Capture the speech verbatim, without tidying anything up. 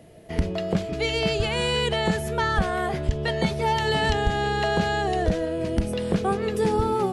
Wie jedes Mal bin ich erlöst und du